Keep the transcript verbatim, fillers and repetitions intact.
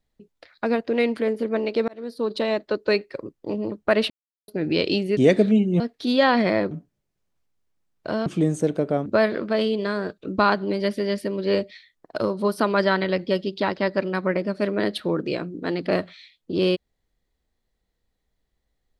अगर तूने इन्फ्लुएंसर बनने के बारे में सोचा है तो तो एक हम्म, परेशान में भी है, इजी किया कभी किया है। अ, इन्फ्लुएंसर का काम? पर वही ना, बाद में जैसे जैसे मुझे अ, वो समझ आने लग गया कि क्या क्या करना पड़ेगा, फिर मैंने छोड़ दिया। मैंने कहा ये